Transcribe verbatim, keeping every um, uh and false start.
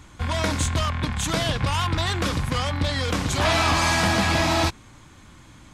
Won't stop the trip, I'm in the front of your train.